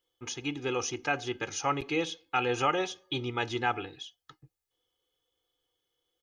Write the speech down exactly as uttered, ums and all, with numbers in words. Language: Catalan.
ha aconseguit velocitats hipersòniques aleshores inimaginables.